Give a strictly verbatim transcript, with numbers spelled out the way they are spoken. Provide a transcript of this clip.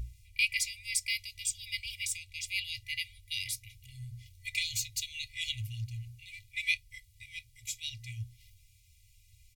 Eikä se ole myöskään tuota Suomen ihmisoikeusvelvoitteiden mukaista. Mikä on sitten semmoinen ihannevaltio nimi, nimi, nimi yksi valtio?